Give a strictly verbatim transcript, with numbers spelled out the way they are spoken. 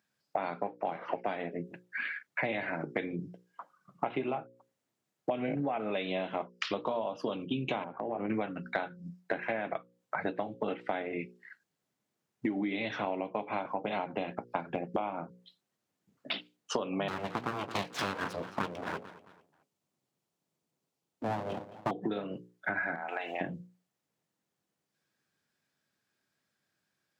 ปลาก็ปล่อยเขาไปอะไรเงี้ยให้อาหารเป็นอาทิตย์ละวันเว้นวันอะไรเงี้ยครับแล้วก็ส่วนกิ้งก่าก็วันเว้นวันเหมือนกันแต่แค่แบบอาจจะต้องเปิดไฟ ยู วี ให้เขาแล้วก็พาเขาไปอาบแดดกับตากแดดบ้างส่วนแมวก็ต้องมีแค่ชาสองคนว่าพวกเรื่องอาหารอะไรเงี้ย